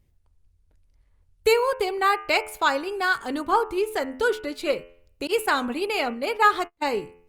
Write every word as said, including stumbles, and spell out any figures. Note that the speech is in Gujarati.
તેઓ તેમના ટેક્સ ફાઇલિંગના અનુભવથી સંતુષ્ટ છે. તે સાંભળીને અમને રાહત થઈ.